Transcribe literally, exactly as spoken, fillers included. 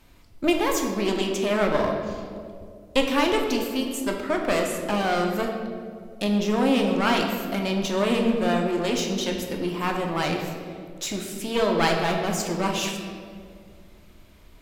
I mean, that's really terrible. It kind of defeats the purpose of enjoying life and enjoying the relationships that we have in life to feel like I must rush